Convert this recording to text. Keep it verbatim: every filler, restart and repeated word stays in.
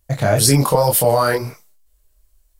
Okay. It was in qualifying.